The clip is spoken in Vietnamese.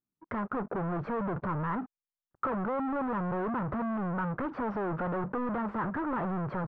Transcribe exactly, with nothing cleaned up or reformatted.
Cá cược của người chơi được thỏa mãn. Cổng game luôn làm mới bản thân mình bằng cách trao dồi và đầu tư đa dạng các loại hình trò